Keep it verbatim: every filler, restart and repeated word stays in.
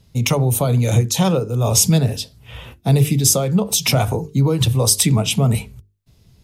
Any trouble finding a hotel at the last minute. And if you decide not to travel, you won't have lost too much money.